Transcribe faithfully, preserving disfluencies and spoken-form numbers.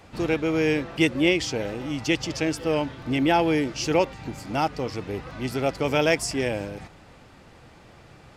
które były biedniejsze i dzieci często nie miały środków na to, żeby mieć dodatkowe lekcje.